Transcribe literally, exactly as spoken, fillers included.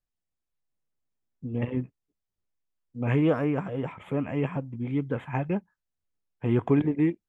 ما هي ما هي اي اي حرفيا اي حد بيجي يبدا في حاجه، هي كل دي.